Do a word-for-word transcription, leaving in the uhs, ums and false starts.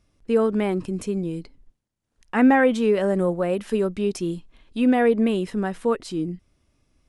The old man continued, "I married you, Eleanor Wade, for your beauty. You married me for my fortune.